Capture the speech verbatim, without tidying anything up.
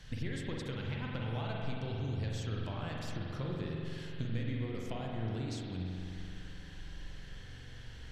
Here's what's going to happen. A lot of people who have survived through COVID, who maybe wrote a five-year lease when